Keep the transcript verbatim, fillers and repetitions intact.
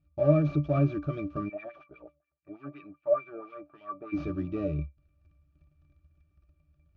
All our supplies are coming from Nashville, and we're getting farther away from our base every day.